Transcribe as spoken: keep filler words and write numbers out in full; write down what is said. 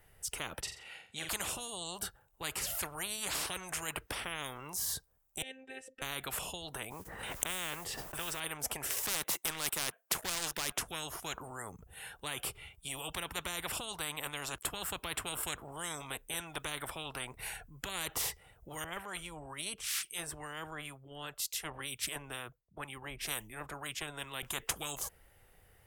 It's capped. You can hold like three hundred pounds in this bag of holding, and those items can fit in like a twelve by twelve foot room. Like, you open up the bag of holding, and there's a twelve foot by twelve foot room in the bag of holding, but wherever you reach is wherever you want to reach in the, when you reach in. You don't have to reach in and then, like, get twelve